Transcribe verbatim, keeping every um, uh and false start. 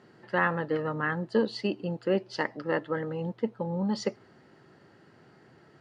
La trama del romanzo si intreccia gradualmente con una sequenza